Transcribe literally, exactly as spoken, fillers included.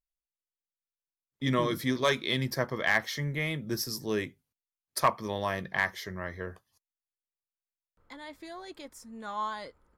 You know, if you like any type of action game, this is like top of the line action right here. And I feel like it's not